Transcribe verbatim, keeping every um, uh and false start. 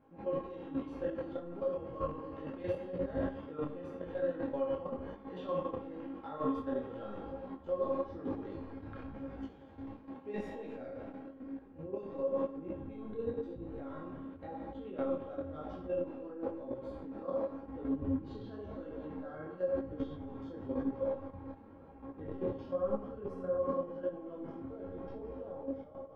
পরবর্তী স্লাইডে জানবো এবং পরবর্তীতে পেসমেকার এবং পেসমেকারের গঠন এই সম্পর্কে আরো বিস্তারিত জানবো। চলো শুরু করি। পেসমেকার মূলত হৃৎপিণ্ডের যে ডান অ্যাট্রিয়াম তার প্রাচীরের উপরে অবস্থিত এবং বিশেষায়িত একটি কার্ডিয়াক পেশি কোষে গঠিত। এটি স্বয়ংক্রিয় স্নায়ু অনুযায়ী গঠিত একটি ছোট অংশ